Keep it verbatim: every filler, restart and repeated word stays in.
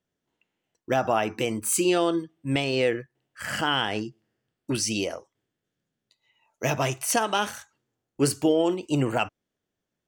Rabbi Ben-Zion Meir Chai Uziel. Rabbi Tzemach was born in Rabat